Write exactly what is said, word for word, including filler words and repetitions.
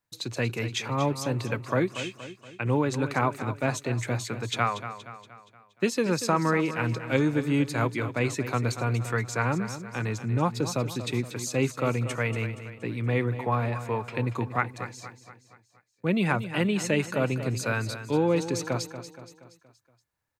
to take a child-centered approach and always look out for the best interests of the child. This is a summary and overview to help your basic understanding for exams and is not a substitute for safeguarding training that you may require for clinical practice. When you have any safeguarding concerns, always discuss them.